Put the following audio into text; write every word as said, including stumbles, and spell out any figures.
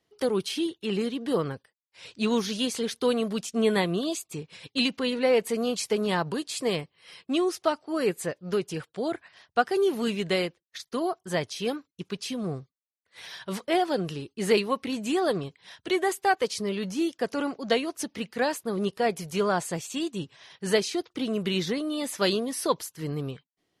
это ручей или ребенок. И уж если что-нибудь не на месте или появляется нечто необычное, не успокоится до тех пор, пока не выведает, что, зачем и почему. В Эвенли и за его пределами предостаточно людей, которым удается прекрасно вникать в дела соседей за счет пренебрежения своими собственными.